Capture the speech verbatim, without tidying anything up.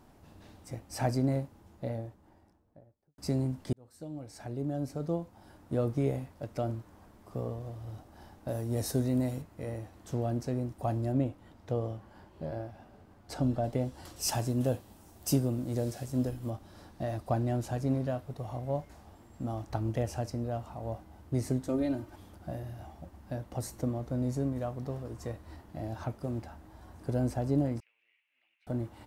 이제 사진의 에, 특징인 기록성을 살리면서도 여기에 어떤 그 예술인의 주관적인 관념이 더 첨가된 사진들, 지금 이런 사진들 뭐 관념 사진이라고도 하고 뭐 당대 사진이라고 하고 미술 쪽에는 포스트 모더니즘이라고도 이제 할 겁니다. 그런 사진을 손이